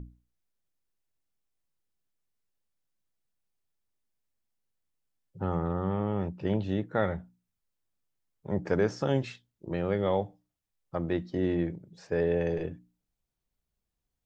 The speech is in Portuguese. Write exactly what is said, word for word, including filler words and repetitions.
Ah, entendi, cara. Interessante, bem legal saber que você